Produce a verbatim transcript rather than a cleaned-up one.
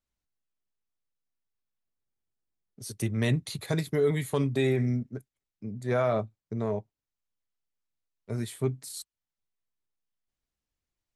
Also Dementi kann ich mir irgendwie von dem, ja, genau. Also ich würde,